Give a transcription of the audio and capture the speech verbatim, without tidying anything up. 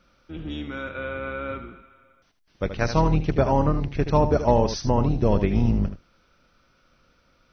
و کسانی که به آنان کتاب آسمانی داده ایم